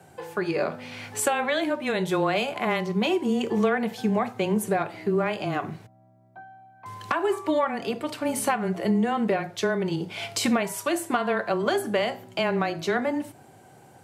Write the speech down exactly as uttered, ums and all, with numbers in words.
for you. So I really hope you enjoy and maybe learn a few more things about who I am. I was born on April twenty-seventh in Nuremberg, Germany, to my Swiss mother Elizabeth and my German